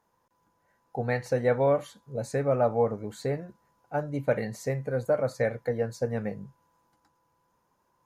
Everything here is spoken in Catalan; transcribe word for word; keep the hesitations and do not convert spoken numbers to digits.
Comença llavors la seva labor docent en diferents centres de recerca i ensenyament.